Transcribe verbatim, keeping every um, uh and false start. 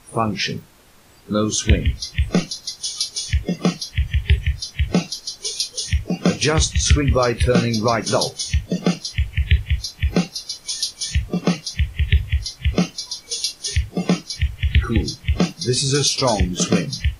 function, low swing. Adjust swing by turning right knob. Cool. This is a strong swing.